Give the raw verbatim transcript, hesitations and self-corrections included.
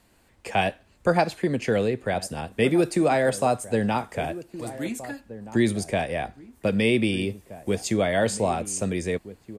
cut. Perhaps prematurely, perhaps not. Maybe with two I R slots, they're not cut. Was Breeze cut? Breeze was cut, yeah. But maybe with two I R slots, somebody's able